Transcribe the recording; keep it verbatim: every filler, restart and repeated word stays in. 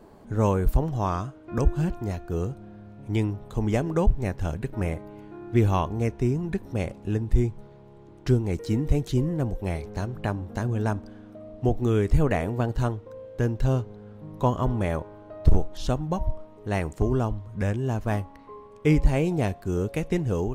rồi phóng hỏa đốt hết nhà cửa, nhưng không dám đốt nhà thờ Đức Mẹ vì họ nghe tiếng Đức Mẹ linh thiêng. Trưa ngày chín tháng chín năm một nghìn tám trăm tám mươi lăm, một người theo đảng Văn Thân tên Thơ, con ông Mẹo thuộc xóm Bốc, làng Phú Long đến La Vang. Y thấy nhà cửa các tín hữu